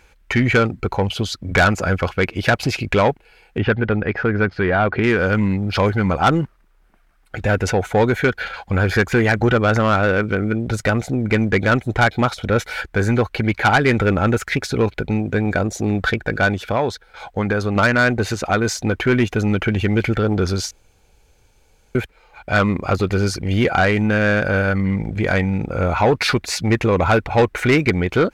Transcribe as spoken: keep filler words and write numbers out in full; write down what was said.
Tüchern bekommst du es ganz einfach weg. Ich habe es nicht geglaubt. Ich habe mir dann extra gesagt, so ja, okay, ähm, schaue ich mir mal an. Der hat das auch vorgeführt und habe ich gesagt, so, ja gut, aber sag mal, wenn, wenn das ganzen, den ganzen Tag machst du das, da sind doch Chemikalien drin, anders kriegst du doch den, den ganzen Trick da gar nicht raus. Und der so, nein, nein, das ist alles natürlich, da sind natürliche Mittel drin, das ist ähm, also das ist wie eine ähm, wie ein äh, Hautschutzmittel oder Halb Hautpflegemittel.